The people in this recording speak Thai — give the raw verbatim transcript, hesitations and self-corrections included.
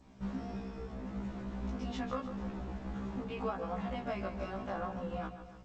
จริงๆฉันก็ดีกว่าเนาะถ้าได้ไปกับแกตั้งแต่รอบนี้อ่ะ